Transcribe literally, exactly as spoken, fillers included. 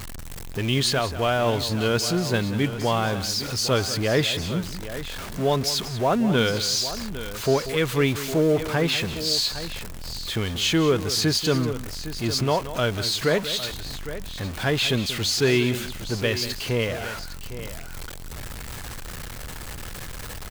The New South Wales Nurses and Midwives Association wants one nurse for every four patients to ensure the system is not overstretched and patients receive the best care.